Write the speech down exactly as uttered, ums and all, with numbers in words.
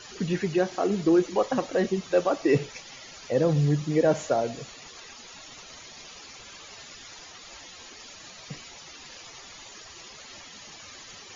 dividia a sala em dois e botava pra gente debater. Era muito engraçado.